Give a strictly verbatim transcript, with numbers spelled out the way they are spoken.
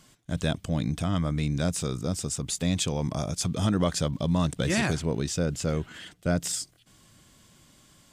at that point in time. I mean, that's a that's a substantial, uh, it's a hundred bucks a, a month basically yeah. is what we said. So that's